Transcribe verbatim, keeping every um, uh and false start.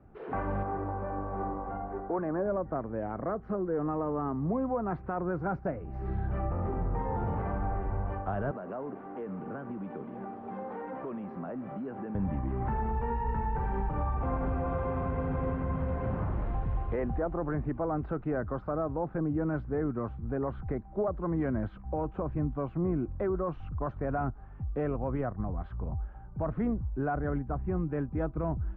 Una y media de la tarde, Arratsaldeon Álava. Muy buenas tardes, Gasteiz. Araba Gaur en Radio Vitoria, con Ismael Díaz de Mendívil. El teatro principal Antzokia costará doce millones de euros, de los que cuatro millones ochocientos mil euros costeará el gobierno vasco. Por fin, la rehabilitación del teatro